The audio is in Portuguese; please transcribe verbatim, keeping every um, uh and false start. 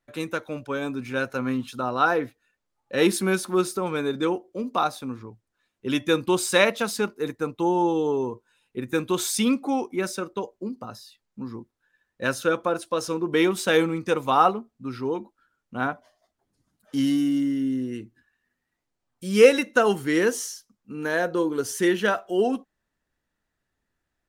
quem está acompanhando diretamente da live, é isso mesmo que vocês estão vendo. Ele deu um passe no jogo. Ele tentou sete, acert... ele tentou ele tentou cinco e acertou um passe no jogo. Essa foi a participação do Bale, saiu no intervalo do jogo, né? E, e ele talvez, né, Douglas, seja outro